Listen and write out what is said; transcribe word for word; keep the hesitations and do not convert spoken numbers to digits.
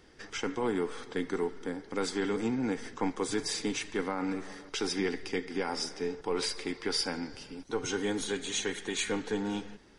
przebojów tej grupy oraz wielu innych kompozycji śpiewanych przez wielkie gwiazdy polskiej piosenki. Dobrze więc, że dzisiaj w tej świątyni